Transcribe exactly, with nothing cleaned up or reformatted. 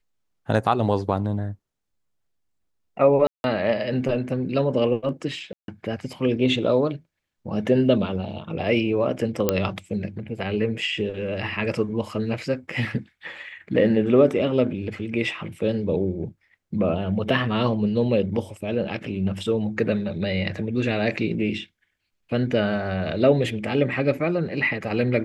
هنتعلم غصب عننا يعني. أو آه، أنت أنت لو ما اتغلطتش هت- هتدخل الجيش الأول، وهتندم على على أي وقت أنت ضيعته في إنك ما تتعلمش آه، حاجة تطبخها لنفسك. لأن دلوقتي أغلب اللي في الجيش حرفيا بقوا بقى متاح معاهم إن هم يطبخوا فعلا أكل لنفسهم وكده، ما ما يعتمدوش على أكل الجيش. فأنت لو مش متعلم حاجة فعلا، إيه اللي هيتعلم لك